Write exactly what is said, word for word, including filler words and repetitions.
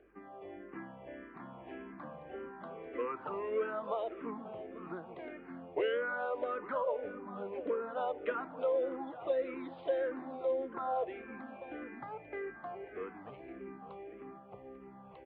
But who am I fooling? Where am I going when I've got no face and nobody but me?